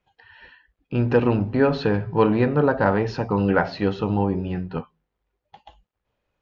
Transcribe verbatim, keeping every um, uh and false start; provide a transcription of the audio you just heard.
interrumpióse volviendo la cabeza con gracioso movimiento.